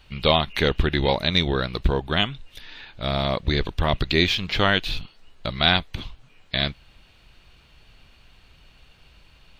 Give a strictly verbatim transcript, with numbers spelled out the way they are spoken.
dock uh, pretty well anywhere in the program. Uh, we have a propagation chart, a map, and